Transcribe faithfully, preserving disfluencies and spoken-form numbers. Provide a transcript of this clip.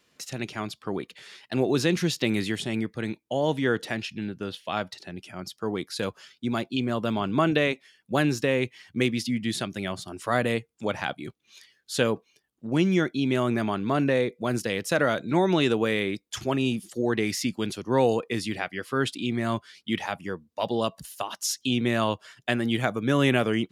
to ten accounts per week. And what was interesting is you're saying you're putting all of your attention into those five to ten accounts per week. So you might email them on Monday, Wednesday, maybe you do something else on Friday, what have you. So when you're emailing them on Monday, Wednesday, et cetera, normally the way twenty-four day sequence would roll is you'd have your first email, you'd have your bubble up thoughts email, and then you'd have a million other e-